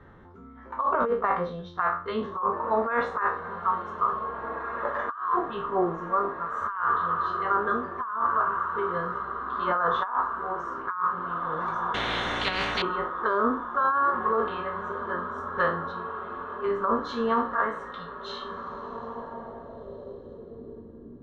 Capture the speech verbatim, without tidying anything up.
Vamos aproveitar que a gente está com tempo, vamos conversar aqui, contar uma história. A Ruby Rose, o ano passado, gente, ela não estava esperando que ela já fosse a Ruby Rose, que ela teria tanta blogueira visitando o stand. Eles não tinham press kit.